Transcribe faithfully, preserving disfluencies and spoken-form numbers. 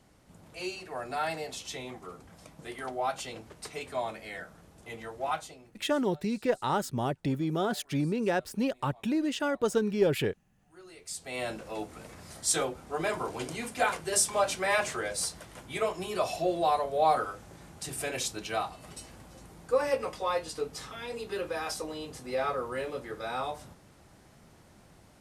eight or a nine inch chamber that you're watching take on air and you're watching. શિક્ષા નહોતી કે આ smart ટીવીમાં streaming એપ્સની આટલી વિશાળ પસંદગી હશે. Really expand open. So remember, when you've got this much mattress, you don't need a whole lot of water to finish the job. Go ahead and apply just a tiny bit of Vaseline to the outer rim of your valve.